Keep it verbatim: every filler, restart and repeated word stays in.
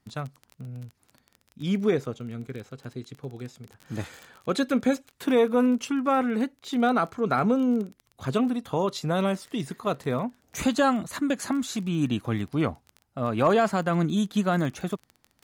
장 음, 이 부에서 좀 연결해서 자세히 짚어보겠습니다. 네. 어쨌든 패스트트랙은 출발을 했지만 앞으로 남은 과정들이 더 지난할 수도 있을 것 같아요. 최장 삼백삼십 일이 걸리고요. 어, 여야 사당은 이 기간을 최소